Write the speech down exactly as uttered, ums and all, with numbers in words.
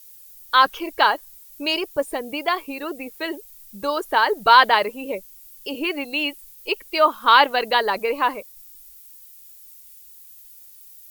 ਆਖਿਰਕਾਰ, ਮੇਰੇ ਪਸੰਦੀਦਾ ਹੀਰੋ ਦੀ ਫ਼ਿਲਮ ਦੋ ਸਾਲ ਬਾਅਦ ਆ ਰਹੀ ਹੈ। ਇਹ ਰਿਲੀਜ਼ ਇੱਕ ਤਿਉਹਾਰ ਵਰਗਾ ਲੱਗ ਰਿਹਾ ਹੈ।